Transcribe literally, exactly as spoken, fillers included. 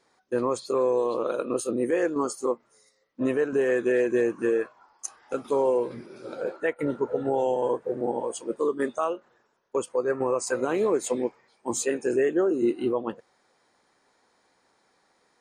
de nuestro, nuestro nivel, nuestro nivel de, de, de, de tanto técnico como, como sobre todo mental, pues podemos hacer daño y somos conscientes de ello y, y vamos allá.